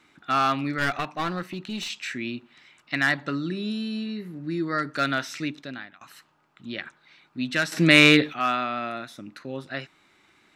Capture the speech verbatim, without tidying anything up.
Um, we were up on Rafiki's tree, and I believe we were gonna sleep the night off. Yeah, we just made uh some tools. I